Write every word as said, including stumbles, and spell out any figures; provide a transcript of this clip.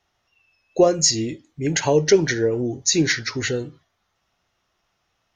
官籍，明朝政治人物、进士出身。